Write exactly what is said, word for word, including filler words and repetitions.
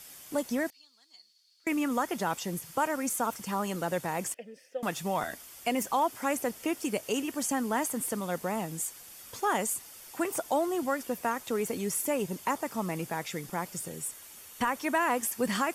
Like European linen, premium luggage options, buttery soft Italian leather bags, and so much more. And is all priced at fifty to eighty percent less than similar brands. Plus, Quince only works with factories that use safe and ethical manufacturing practices. Pack your bags with high